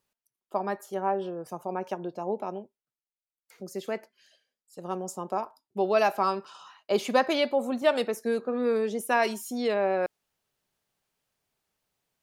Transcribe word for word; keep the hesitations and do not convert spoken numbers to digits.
format tirage, enfin format carte de tarot, pardon. Donc c'est chouette, c'est vraiment sympa. Bon voilà, enfin, et je suis pas payée pour vous le dire, mais parce que comme euh, j'ai ça ici. Euh...